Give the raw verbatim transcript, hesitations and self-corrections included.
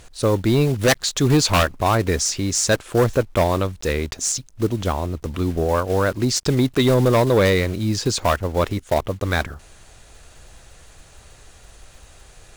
So being vexed to his heart by this, he set forth at dawn of day to seek Little John at the Blue Boar, or at least to meet the yeoman on the way and ease his heart of what he thought of the matter.